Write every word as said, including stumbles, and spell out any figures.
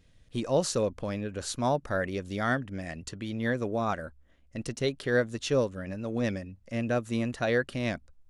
He also appointed a small party of the armed men to be near the water, and to take care of the children and the women and of the entire camp.